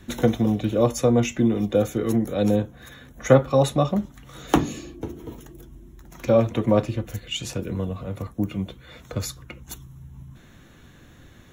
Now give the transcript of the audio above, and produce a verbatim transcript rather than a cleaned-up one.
Das könnte man natürlich auch zweimal spielen und dafür irgendeine Trap rausmachen. Klar, Dogmatika Package ist halt immer noch einfach gut und passt gut.